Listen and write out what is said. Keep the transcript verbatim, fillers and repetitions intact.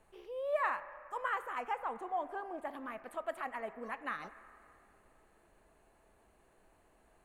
เฮียก็มาสายแค่สองชั่วโมงครึ่งมึงจะทำไมประชดประชันอะไรกูนักหนา